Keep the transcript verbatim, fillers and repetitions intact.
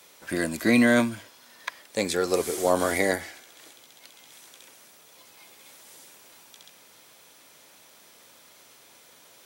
Up here in the green room, things are a little bit warmer here.